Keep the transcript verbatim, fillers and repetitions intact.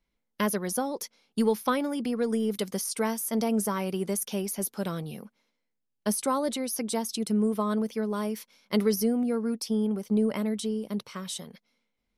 As a result, you will finally be relieved of the stress and anxiety this case has put on you. Astrologers suggest you to move on with your life and resume your routine with new energy and passion.